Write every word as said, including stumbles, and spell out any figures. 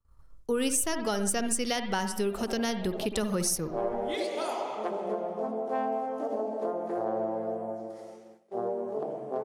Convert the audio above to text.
উৰিষ্যা গঞ্জাম জিলাত বাছ দুৰ্ঘটনাত দুঃখিত হৈছো।